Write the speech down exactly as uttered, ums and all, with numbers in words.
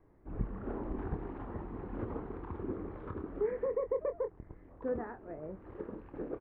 Go that way.